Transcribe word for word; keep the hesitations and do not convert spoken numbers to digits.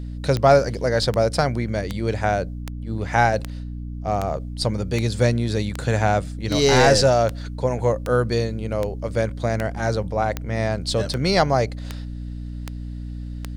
because by the, like I said, by the time we met, you had had you had uh, some of the biggest venues that you could have, you know, yeah. as a quote unquote urban, you know, event planner, as a black man. So yep. to me, I'm like,